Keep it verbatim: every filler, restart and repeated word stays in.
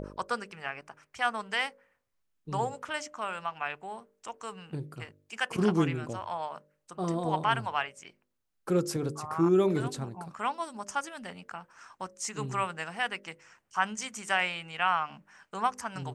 어떤 느낌인지 알겠다. 피아노인데 너무 음, 클래시컬 음악 말고 조금 그러니까 이렇게 그루브 있는 띵까띵까거리면서 거. 어, 좀 어, 템포가 어, 빠른 거 어. 말이지. 그렇지, 그렇지. 아, 그런 게 그런 좋지 거, 어, 않을까? 그런 거는 뭐 찾으면 되니까. 어, 지금 음, 그러면 내가 해야 될 게 반지 디자인이랑 음악 찾는 거 음.